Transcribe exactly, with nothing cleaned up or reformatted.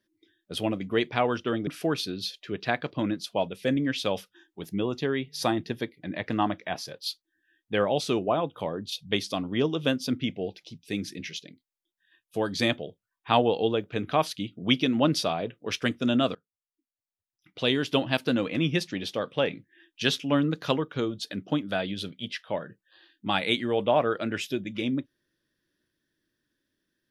as one of the great powers during the forces to attack opponents while defending yourself with military, scientific, and economic assets. There are also wild cards based on real events and people to keep things interesting. For example, how will Oleg Penkovsky weaken one side or strengthen another? Players don't have to know any history to start playing. Just learn the color codes and point values of each card. My eight-year-old daughter understood the game